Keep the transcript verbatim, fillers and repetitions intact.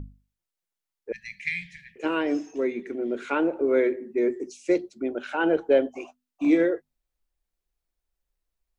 that they came to the time where you can be mechanech, where it's fit to be mechanech them to hear